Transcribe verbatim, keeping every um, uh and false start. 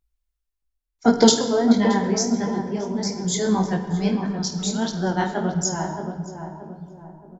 Factors que poden generar risc de patir alguna situació de maltractament en les persones d'edat avançada.